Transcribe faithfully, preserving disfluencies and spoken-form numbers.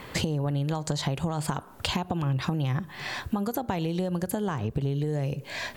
โอเควันนี้เราจะใช้โทรศัพท์แค่ประมาณเท่านี้มันก็จะไปเรื่อยๆมันก็จะไหลไปเรื่อย